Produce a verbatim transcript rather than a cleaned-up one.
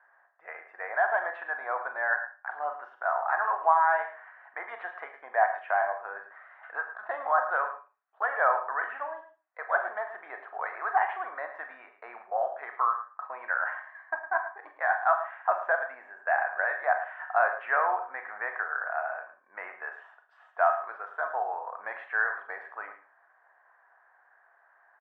day today. And as I mentioned in the open there, I love the smell. I don't know why. Maybe it just takes me back to childhood. The, the thing was, though, Play-Doh, originally, it wasn't meant to be a toy. It was actually meant to be a wallpaper cleaner. Yeah, how, how seventies is that, right? Yeah, uh, Joe McVicker uh, made this stuff. It was a simple mixture. It was basically